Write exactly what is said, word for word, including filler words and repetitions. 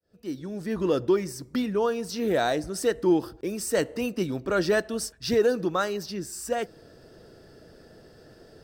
e um vírgula dois bilhões de reais no setor, em setenta e um projetos, gerando mais de sete